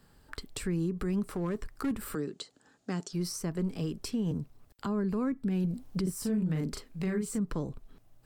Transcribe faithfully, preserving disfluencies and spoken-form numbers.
tree bring forth good fruit. Matthew seven eighteen. Our Lord made discernment very simple.